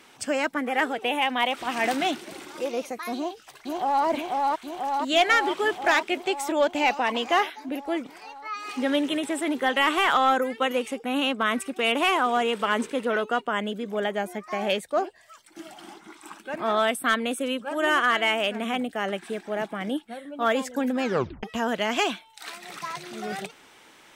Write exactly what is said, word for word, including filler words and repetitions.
छोया पंदेरा होते हैं हमारे पहाड़ों में, ये देख सकते हैं। और ये ना बिल्कुल प्राकृतिक स्रोत है पानी का, बिल्कुल जमीन के नीचे से निकल रहा है। और ऊपर देख सकते हैं ये बांज के पेड़ है, और ये बांज के जोड़ों का पानी भी बोला जा सकता है इसको। और सामने से भी पूरा आ रहा है, नहर निकाल रखी है पूरा पानी, और इस कुंड में इकट्ठा हो रहा है।